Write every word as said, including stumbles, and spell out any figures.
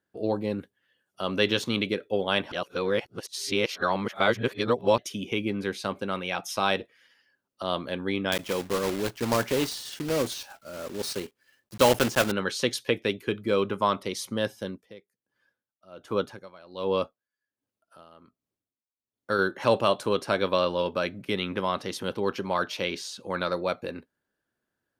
Oregon. Um, they just need to get O-line help. T. Higgins or something on the outside um, and reunite Joe Burrow with Jamar Chase. Who knows? Uh, we'll see. The Dolphins have the number six pick. They could go Devontae Smith and pick uh, Tua Tagovailoa um, or help out Tua Tagovailoa by getting Devontae Smith or Jamar Chase or another weapon